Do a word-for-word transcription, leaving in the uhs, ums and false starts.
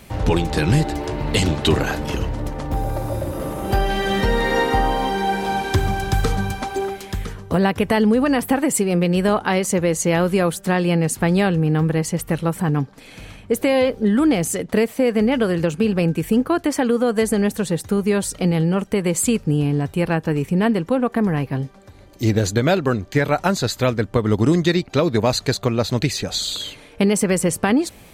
Por internet, en tu radio. Hola, ¿qué tal? Muy buenas tardes y bienvenido a S B S Audio Australia en español. Mi nombre es Esther Lozano. Este lunes trece de enero del dos mil veinticinco te saludo desde nuestros estudios en el norte de Sydney, en la tierra tradicional del pueblo Cammeraygal. Y desde Melbourne, tierra ancestral del pueblo Gurungeri, Claudio Vázquez con las noticias. En S B S Spanish